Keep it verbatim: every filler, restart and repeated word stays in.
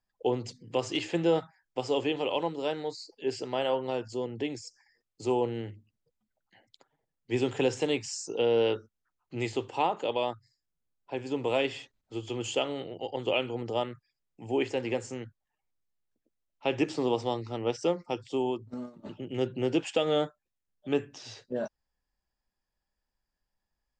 Und was ich finde, was auf jeden Fall auch noch mit rein muss, ist in meinen Augen halt so ein Dings, so ein, wie so ein Calisthenics, äh, nicht so Park, aber halt wie so ein Bereich, so, so mit Stangen und so allem drum und dran, wo ich dann die ganzen halt Dips und sowas machen kann, weißt du? Halt so Mhm. eine, eine Dipstange mit, Ja.